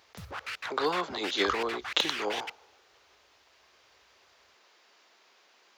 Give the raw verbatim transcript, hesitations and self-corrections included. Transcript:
главный герой кино